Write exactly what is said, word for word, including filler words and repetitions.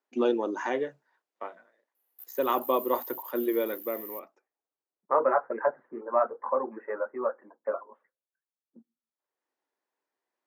لاين ولا حاجه، بس العب بقى براحتك وخلي بالك بقى من وقتك. اه بالعكس انا حاسس ان بعد التخرج مش هيبقى في وقت انك تلعب اصلا.